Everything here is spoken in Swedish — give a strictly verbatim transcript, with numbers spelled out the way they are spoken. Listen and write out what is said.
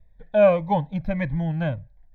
ögon, inte med munnen.